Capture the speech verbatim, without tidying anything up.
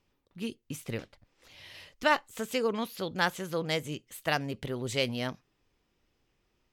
ги изтривате. Това със сигурност се отнася за онези странни приложения,